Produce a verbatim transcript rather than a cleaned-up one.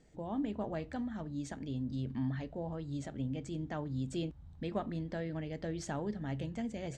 如果美國為今後二十年而唔係過去二十年嘅戰鬥而戰，美國面對我哋嘅對手同埋競爭者嘅